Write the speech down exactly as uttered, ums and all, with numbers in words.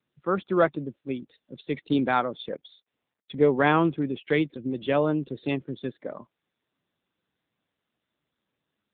first directed the fleet of sixteen battleships to go round through the Straits of Magellan to San Francisco.